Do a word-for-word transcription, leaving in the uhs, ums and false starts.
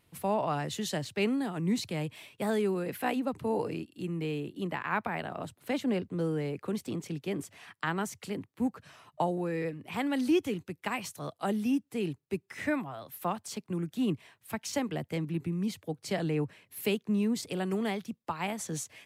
for og synes er spændende og nysgerrig. Jeg havde jo, før I var på, en, en der arbejder også professionelt med kunstig intelligens, Anders Klint Buch, og øh, han var lige delt begejstret og lige delt bekymret for teknologien. For eksempel, at den ville blive misbrugt til at lave fake news, eller nogle af alle de biases,